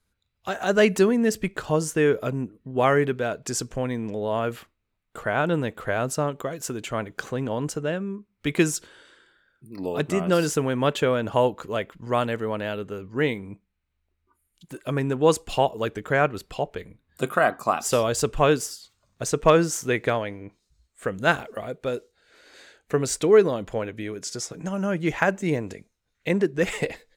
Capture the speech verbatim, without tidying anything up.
Are they doing this because they're worried about disappointing the live crowd and their crowds aren't great, so they're trying to cling on to them? Because Lord I did knows. notice that when Macho and Hulk like run everyone out of the ring, th- I mean, there was pop, like the crowd was popping. The crowd claps. So I suppose, I suppose they're going from that, right? But from a storyline point of view, it's just like, no, no, you had the ending. End it there.